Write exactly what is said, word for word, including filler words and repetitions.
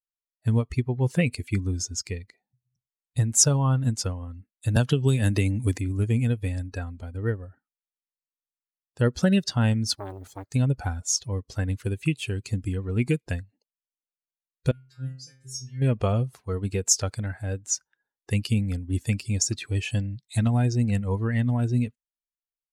and what people will think if you lose this gig, and so on and so on, inevitably ending with you living in a van down by the river. There are plenty of times when reflecting on the past or planning for the future can be a really good thing. But times like the scenario above, where we get stuck in our heads, thinking and rethinking a situation, analyzing and overanalyzing it,